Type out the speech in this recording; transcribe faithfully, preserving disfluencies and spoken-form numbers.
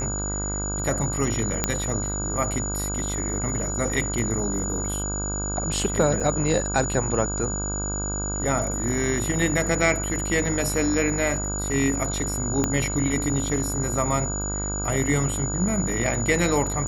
bir takım projelerde çal vakit geçiriyorum. Biraz da ek gelir oluyor doğrusu. Abi süper. Şeyler. Abi niye erken bıraktın? Ya e, şimdi ne kadar Türkiye'nin meselelerine şey açıksın, bu meşguliyetin içerisinde zaman ayırıyor musun bilmem de. Yani genel ortam